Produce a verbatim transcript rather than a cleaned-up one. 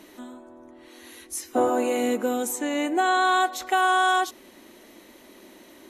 swojego synaczka.